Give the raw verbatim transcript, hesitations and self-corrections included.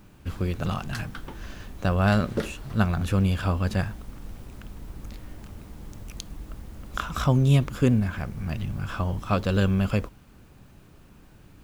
คุยตลอดนะครับแต่ว่าหลังๆช่วงนี้เขาก็จะเขาเงียบขึ้นนะครับหมายถึงว่าเขาเขาจะเริ่มไม่ค่อย